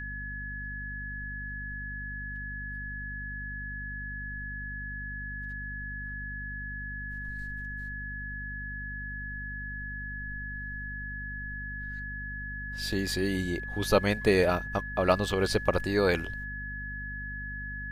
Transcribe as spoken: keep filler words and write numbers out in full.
Sí, sí, y justamente a- a- hablando sobre ese partido del,